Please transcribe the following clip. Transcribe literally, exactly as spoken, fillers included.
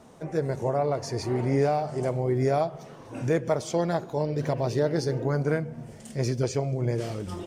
Mejorar la accesibilidad y la movilidad de personas con discapacidad que se encuentren en situación vulnerable.